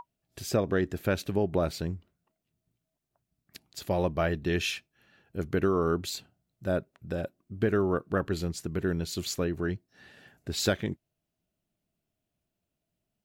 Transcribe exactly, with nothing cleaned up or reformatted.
to celebrate the festival blessing. It's followed by a dish of bitter herbs. That that bitter re- represents the bitterness of slavery. The second